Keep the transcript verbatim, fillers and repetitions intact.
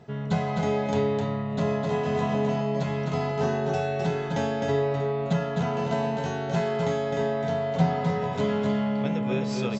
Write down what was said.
When the verse